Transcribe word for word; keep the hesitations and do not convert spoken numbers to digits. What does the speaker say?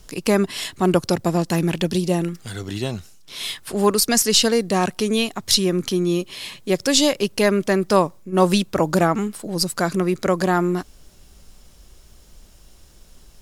K I K em pan doktor Pavel Tajmer. Dobrý den. Dobrý den. V úvodu jsme slyšeli dárkyni a příjemkyni. Jak to, že I K em tento nový program, v uvozovkách nový program,